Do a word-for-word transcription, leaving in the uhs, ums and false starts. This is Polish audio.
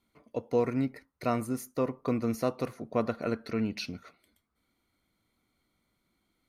opornik, tranzystor, kondensator w układach elektronicznych